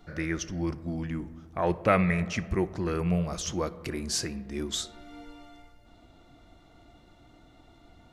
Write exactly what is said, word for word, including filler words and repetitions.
desde o orgulho, altamente proclamam a sua crença em Deus.